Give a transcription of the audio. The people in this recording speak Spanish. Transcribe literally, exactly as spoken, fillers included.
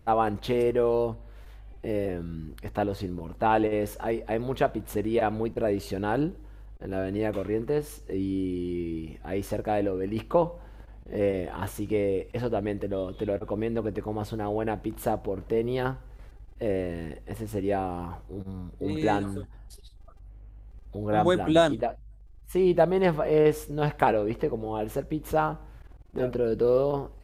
está Banchero, eh, está Los Inmortales. Hay, hay mucha pizzería muy tradicional en la Avenida Corrientes y ahí cerca del Obelisco. Eh, así que eso también te lo, te lo recomiendo, que te comas una buena pizza porteña. Eh, ese sería un, un Eh, plan, un un gran buen plan. Y plan. ta- sí, también es, es- no es caro, ¿viste? Como al ser pizza, Claro. dentro de todo,